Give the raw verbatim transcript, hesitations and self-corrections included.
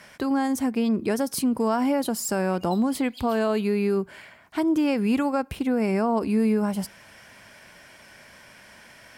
동안 사귄 여자친구와 헤어졌어요. 너무 슬퍼요. 유유. 한디의 위로가 필요해요. 유유 하셨어요.